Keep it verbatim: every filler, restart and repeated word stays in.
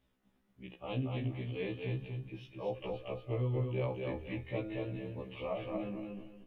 Mit einigen Geräten ist auch das Abhören der auf den P-Kanälen übertragenen